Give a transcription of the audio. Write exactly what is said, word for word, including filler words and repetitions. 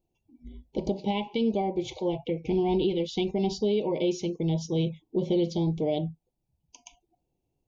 The compacting garbage collector can run either synchronously or asynchronously within its own thread.